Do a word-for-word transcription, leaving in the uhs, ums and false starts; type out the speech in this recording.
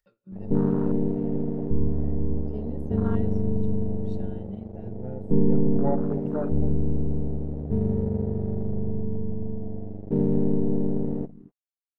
Evet. Filmin senaryosu da çok şahaneydi. Evet, ya muhabbetler çok